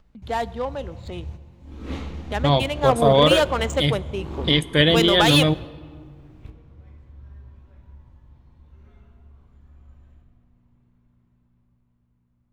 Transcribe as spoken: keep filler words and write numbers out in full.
Ya yo me lo sé. Ya me no, tienen aburrida favor, con ese es, cuentico. Esperen, bueno, vaya. No me...